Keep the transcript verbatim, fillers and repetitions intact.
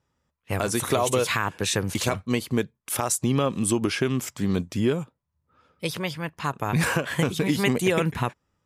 Wir haben also uns ich glaube, richtig hart beschimpft. Ich habe mich mit fast niemandem so beschimpft wie mit dir. Ich mich mit Papa. Ich mich ich mit dir und Papa.